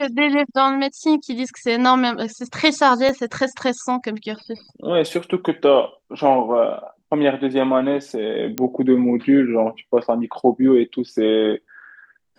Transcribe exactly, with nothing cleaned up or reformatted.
Des livres dans le médecine qui disent que c'est énormément, c'est très chargé, c'est très stressant comme cursus. Ouais, surtout que t'as, genre, euh, première, deuxième année, c'est beaucoup de modules, genre, tu passes en microbio et tout, c'est,